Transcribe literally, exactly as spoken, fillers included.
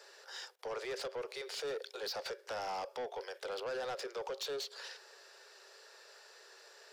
por diez o por quince les afecta poco. Mientras vayan haciendo coches,